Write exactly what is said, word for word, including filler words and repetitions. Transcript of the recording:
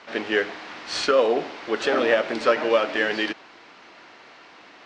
in here. So what generally happens, I go out there and they